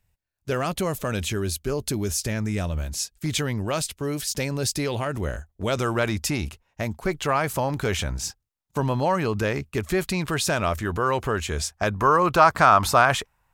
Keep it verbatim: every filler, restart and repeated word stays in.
Their outdoor furniture is built to withstand the elements, featuring rust-proof stainless steel hardware, weather-ready teak, and quick-dry foam cushions. For Memorial Day, get fifteen percent off your Burrow purchase at burrow dot com slash